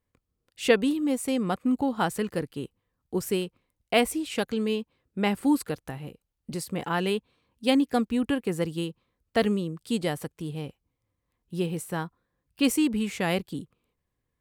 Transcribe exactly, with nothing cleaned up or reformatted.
شبیہہ میں سے متن کو حاصل کرکے اسے ایسی شکل میں محفوظ کرتا ہے جس میں آلے یعنی کمپیوٹر کے ذریعے ترمیم کی جا سکتی ہے یہ حصہ کسی بھی شاعر کی